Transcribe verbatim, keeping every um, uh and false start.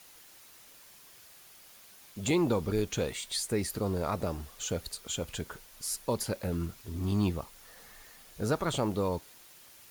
Dzień dobry, cześć. Z tej strony Adam Szewc-Szewczyk z O C M Niniwa. Zapraszam do